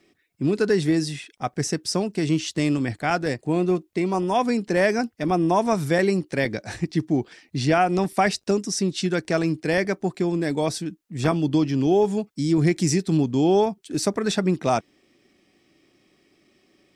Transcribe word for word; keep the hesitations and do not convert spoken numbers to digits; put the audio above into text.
E muitas das vezes a percepção que a gente tem no mercado é quando tem uma nova entrega, é uma nova velha entrega. Tipo, já não faz tanto sentido aquela entrega porque o negócio já mudou de novo e o requisito mudou. Só para deixar bem claro.